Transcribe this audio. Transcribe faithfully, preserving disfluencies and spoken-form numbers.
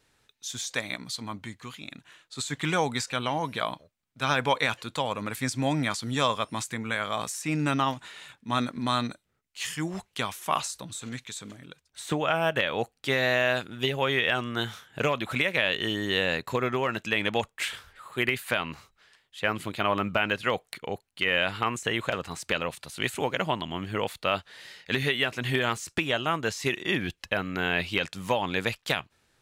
system som man bygger in. Så psykologiska lagar, det här är bara ett utav dem, men det finns många som gör att man stimulerar sinnena, man, man krokar fast dem så mycket som möjligt. Så är det, och eh, vi har ju en radiokollega i eh, korridoren lite längre bort, Sheriffen, känd från kanalen Bandit Rock, och eh, han säger ju själv att han spelar ofta, så vi frågade honom om hur ofta, eller hur, egentligen hur hans spelande ser ut en eh, helt vanlig vecka.